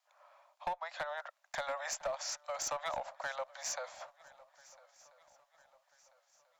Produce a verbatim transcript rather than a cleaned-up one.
How many calories does a serving of Kueh Lapis have?